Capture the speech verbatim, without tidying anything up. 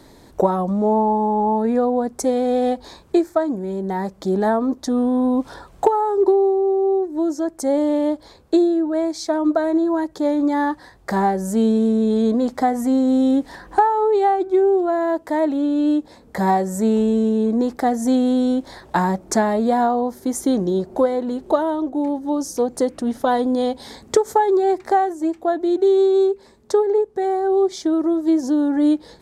Kwa moyo wote ifanywe na kila mtu, kwa nguvu zote iwe shambani wa Kenya. Kazi ni kazi, au ya jua kali. Kazi ni kazi, hata ya ofisi ni kweli. Kwa nguvu zote tuifanye, tufanye kazi kwa bidii, tulipe ushuru vizuri.